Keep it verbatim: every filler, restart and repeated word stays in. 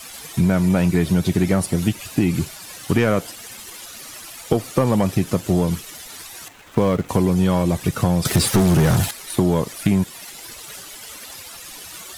nämna en grej som jag tycker är ganska viktig. Och det är att ofta när man tittar på för kolonial afrikansk historia så finns